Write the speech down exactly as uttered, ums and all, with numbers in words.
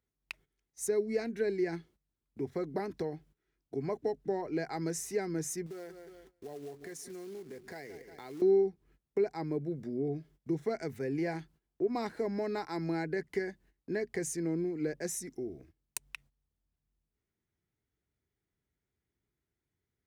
Se wuiadrelia, ɖoƒe gbãtɔ, gomekpɔkpɔ le ame sia ame si be wòawɔ kesinɔnu ɖekae alo kple ame bubuwo. Ɖoƒe evelia, womaxe mɔ na ame aɖeke ne kesinɔnu le esi o.